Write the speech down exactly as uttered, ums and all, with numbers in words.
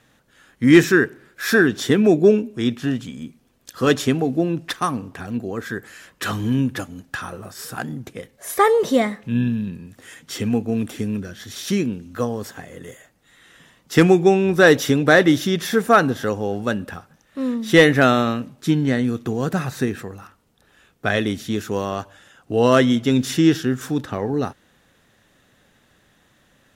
于是视秦穆公为知己，和秦穆公畅谈国事，整整谈了三天。三天？嗯，秦穆公听的是兴高采烈。秦穆公在请百里奚吃饭的时候问他，嗯，先生今年有多大岁数了？百里奚说，我已经七十出头了。